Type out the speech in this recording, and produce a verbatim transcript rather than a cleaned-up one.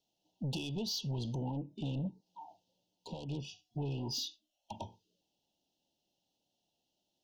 Davis was born in Cardiff, Wales.